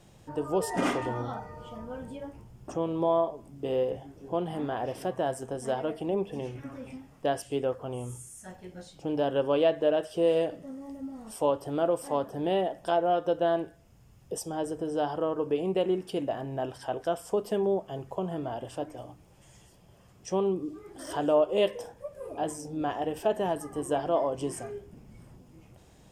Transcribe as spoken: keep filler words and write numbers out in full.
دوست خودمون، چون ما به کنه معرفت حضرت زهرا که نمیتونیم دست پیدا کنیم، چون در روایت دارد که فاطمه رو فاطمه قرار دادن اسم حضرت زهرا رو به این دلیل که لأن الخلق فتموا عن کنه معرفتها، چون خلائق از معرفت حضرت زهرا عاجزن.